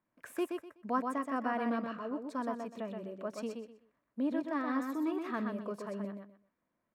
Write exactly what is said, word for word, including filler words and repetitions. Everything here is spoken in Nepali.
बच्चाका बारेमा भावुक चलचित्र हेरेपछि मेरो त आँसु नै थामिएको छैन।